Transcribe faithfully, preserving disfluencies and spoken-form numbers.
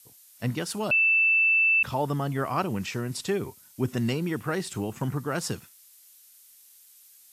And guess what? Call them on your auto insurance too with the Name Your Price tool from Progressive.